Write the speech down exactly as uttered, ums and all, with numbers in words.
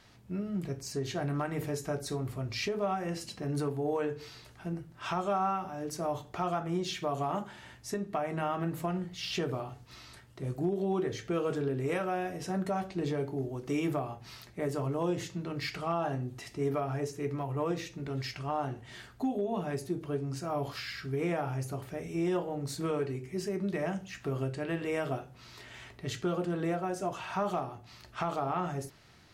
letztlich eine Manifestation von Shiva ist, denn sowohl Hara als auch Parameshvara sind Beinamen von Shiva. Der Guru, der spirituelle Lehrer, ist ein göttlicher Guru, Deva. Er ist auch leuchtend und strahlend. Deva heißt eben auch leuchtend und strahlend. Guru heißt übrigens auch schwer, heißt auch verehrungswürdig, ist eben der spirituelle Lehrer. Der spirituelle Lehrer ist auch Hara. Hara heißt